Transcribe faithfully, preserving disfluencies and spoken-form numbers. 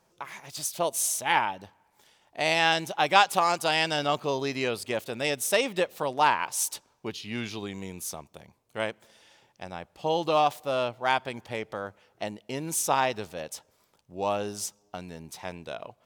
I just felt sad. And I got to Aunt Diana and Uncle Elidio's gift, and they had saved it for last, which usually means something, right? And I pulled off the wrapping paper, and inside of it was a Nintendo.